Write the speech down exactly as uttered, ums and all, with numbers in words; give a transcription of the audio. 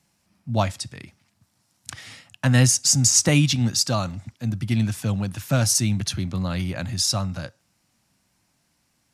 wife-to-be. And there's some staging that's done in the beginning of the film with the first scene between Bill Nighy and his son that